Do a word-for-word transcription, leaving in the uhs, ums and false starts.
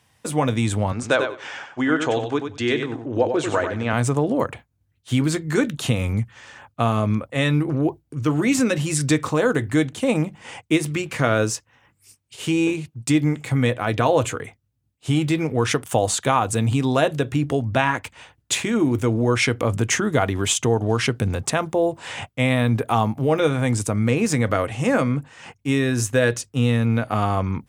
is one of these ones that we were told did what was right in the eyes of the Lord. He was a good king. Um, and w- the reason that he's declared a good king is because he didn't commit idolatry. He didn't worship false gods, and he led the people back to the worship of the true God. He restored worship in the temple. And um, one of the things that's amazing about him is that in um,